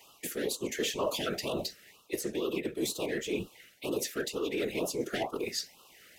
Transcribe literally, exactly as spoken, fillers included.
for its nutritional content, its ability to boost energy, and its fertility-enhancing properties.